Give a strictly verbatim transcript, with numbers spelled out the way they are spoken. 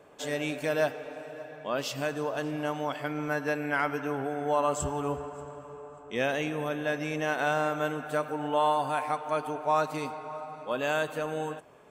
شريك له، وأشهد أن محمدًا عبده ورسوله. يا أيها الذين آمنوا اتقوا الله حق تقاته ولا تموتن